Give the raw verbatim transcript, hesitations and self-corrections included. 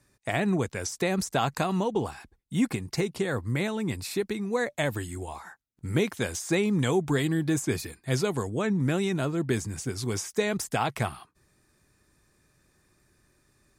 And with the Stamps dot com mobile app, you can take care of mailing and shipping wherever you are. Make the same no-brainer decision as over one million other businesses with Stamps dot com.